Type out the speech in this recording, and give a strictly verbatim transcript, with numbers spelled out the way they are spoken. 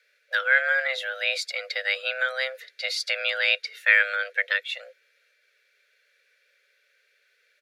The hormone is released into the hemolymph to stimulate pheromone production.